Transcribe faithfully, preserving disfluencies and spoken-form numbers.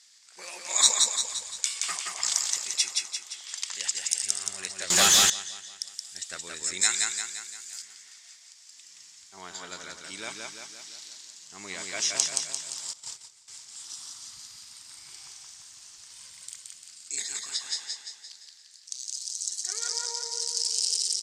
No molesta más esta pobrecina. Vamos a dejarla tranquila. Vamos a ir a casa. Y otra cosa.